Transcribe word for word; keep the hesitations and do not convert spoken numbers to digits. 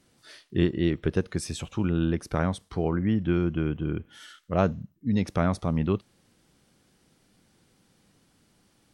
Et, et peut-être que c'est surtout l'expérience pour lui de, de, de voilà, une expérience parmi d'autres.